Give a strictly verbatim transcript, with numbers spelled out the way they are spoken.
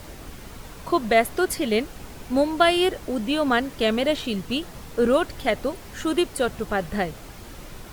খুব ব্যস্ত ছিলেন মুম্বইয়ের উদীয়মান ক্যামেরাশিল্পী রোড খ্যাত সুদীপ চট্টোপাধ্যায়